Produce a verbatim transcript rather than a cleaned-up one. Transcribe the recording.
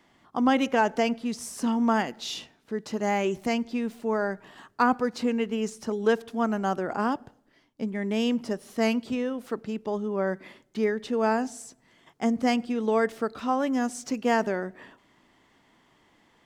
Almighty God, thank you so much for today. Thank you for opportunities to lift one another up in your name, to thank you for people who are dear to us. And thank you, Lord, for calling us together